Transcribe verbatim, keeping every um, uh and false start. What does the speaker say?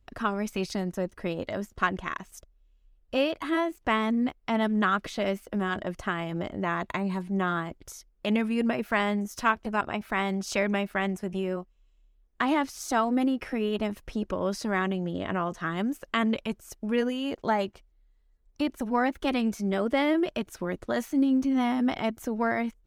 Conversations with Creatives podcast. It has been an obnoxious amount of time that I have not interviewed my friends, talked about my friends, shared my friends with you. I have so many creative people surrounding me at all times, and it's really like, it's worth getting to know them. It's worth listening to them. It's worth